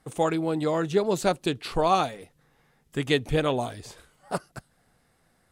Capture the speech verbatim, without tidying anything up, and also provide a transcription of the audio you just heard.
forty-one yards. You almost have to try to get penalized.